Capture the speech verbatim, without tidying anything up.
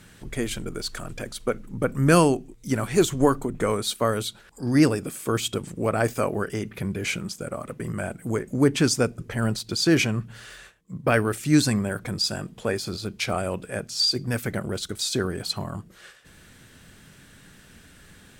application to this context. But but Mill, you know, his work would go as far as really the first of what I thought were eight conditions that ought to be met, which is that the parent's decision by refusing their consent places a child at significant risk of serious harm.